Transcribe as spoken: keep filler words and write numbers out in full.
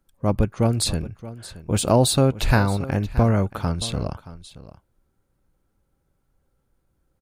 Robert Ronson, was also town and borough councillor.